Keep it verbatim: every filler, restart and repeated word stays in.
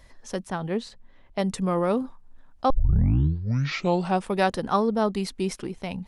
said Saunders. And tomorrow? Oh, we shall have forgotten all about this beastly thing.